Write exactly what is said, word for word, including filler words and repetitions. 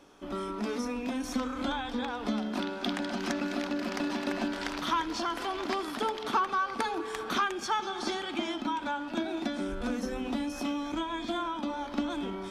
Gözüngme sırra java Kançaсын buzdun kamaldın Kançalık jerge baraldın